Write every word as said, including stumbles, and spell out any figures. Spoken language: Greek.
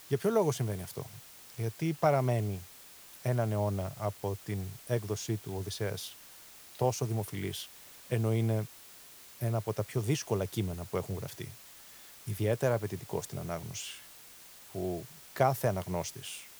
Για ποιο λόγο συμβαίνει αυτό? Γιατί παραμένει έναν αιώνα από την έκδοσή του Οδυσσέας τόσο δημοφιλής, ενώ είναι ένα από τα πιο δύσκολα κείμενα που έχουν γραφτεί. Ιδιαίτερα απαιτητικό στην ανάγνωση, που κάθε αναγνώστης